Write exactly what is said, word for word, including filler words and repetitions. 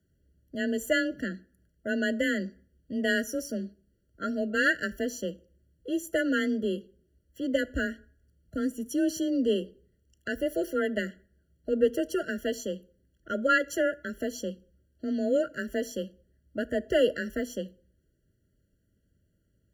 Nyamesanka, Ramadan, Ndasusum, Ahoba Afeshe, Easter Monday, Fidapa, Constitution Day, Afefo Froda, Obetocho Afeshe, Abuacher Afeshe, Homowo Afeshe, Bakatoy Afeshe.